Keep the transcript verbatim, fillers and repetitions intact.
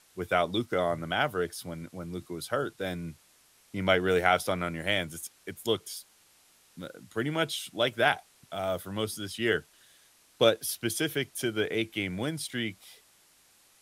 without Luka on the Mavericks when when Luka was hurt, then you might really have something on your hands. It's it's looked pretty much like that uh, for most of this year. But specific to the eight game win streak,